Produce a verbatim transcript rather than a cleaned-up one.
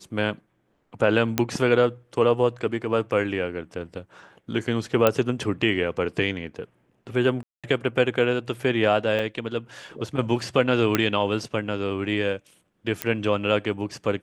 इसमें पहले हम बुक्स वगैरह थोड़ा बहुत कभी कभार पढ़ लिया करते थे, लेकिन उसके बाद से तुम छूट ही गया, पढ़ते ही नहीं थे। तो फिर जब हम क्या प्रिपेयर कर रहे थे तो फिर याद आया कि मतलब उसमें बुक्स पढ़ना ज़रूरी है, नॉवेल्स पढ़ना ज़रूरी है, डिफरेंट जॉनरा के बुक्स पढ़